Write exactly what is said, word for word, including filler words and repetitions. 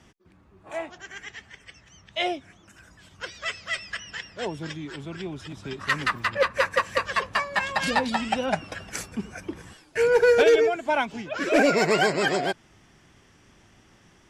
Eh. Eh, aujourd'hui, aujourd'hui aussi, c'est un autre jour. Eh, le monde part en couille.